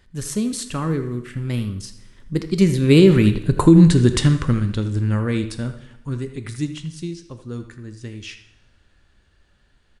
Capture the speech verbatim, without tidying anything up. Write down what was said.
The same story route remains, but it is varied according to the temperament of the narrator or the exigencies of localization.